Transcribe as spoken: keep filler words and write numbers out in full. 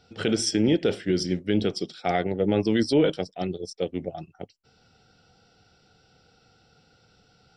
prädestiniert dafür, sie im Winter zu tragen, wenn man sowieso etwas anderes darüber anhat.